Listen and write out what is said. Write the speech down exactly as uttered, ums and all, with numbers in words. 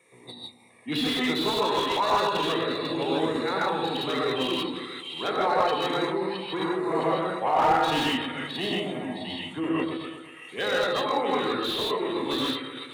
You see, the soil are tomatoes, golden apple tomatoes, red hot tomatoes, fruit from fire seeds, seeds, good. Yes, those are so delicious.